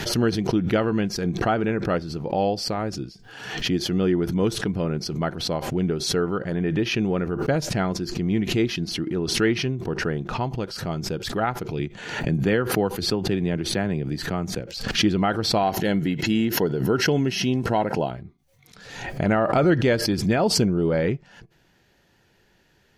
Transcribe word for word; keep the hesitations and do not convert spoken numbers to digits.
Customers include governments and private enterprises of all sizes. She is familiar with most components of Microsoft Windows Server, and in addition, one of her best talents is communications through illustration, portraying complex concepts graphically, and therefore facilitating the understanding of these concepts. She is a Microsoft M V P for the Virtual Machine product line. And our other guest is Nelson Rouet.